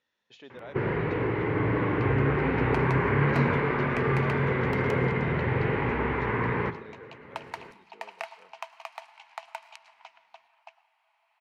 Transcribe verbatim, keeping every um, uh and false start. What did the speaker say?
history that I've